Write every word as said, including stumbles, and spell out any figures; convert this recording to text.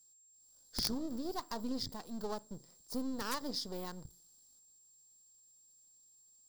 Schon wieder erwischt er ihn Garten, zum narrisch werden.